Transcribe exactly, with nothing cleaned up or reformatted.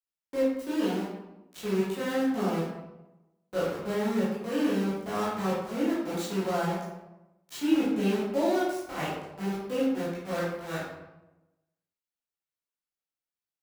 fifteen. True tranquil. But when the queen saw how beautiful she was, she became full of spite and hatred toward her.